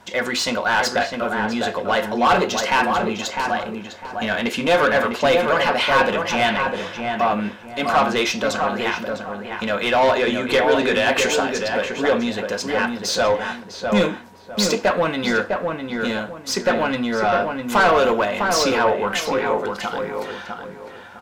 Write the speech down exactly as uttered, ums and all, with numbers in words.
every single aspect every single of your aspect musical of life. A lot of it just happens when you just play. You, just play. you know, and if you never you know, ever play, if you don't have a habit of jamming, um, improvisation doesn't really happen. Doesn't really happen. You know, it all you, know, you get really good at exercises, but real music doesn't happen. So, you know, stick that one in your, you know, stick that one in your, uh, file it away and see how it works for you over time.